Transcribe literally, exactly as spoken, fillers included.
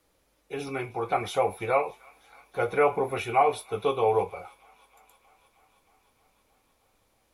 És una important seu firal que atreu professionals de tota Europa.